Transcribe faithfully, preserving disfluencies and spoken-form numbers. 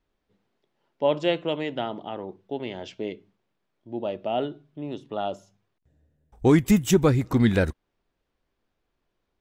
পর্যায়ক্রমে দাম আরও কমে আসবে। বুবাই পাল, নিউজ প্লাস। ঐতিহ্যবাহী কুমিল্লার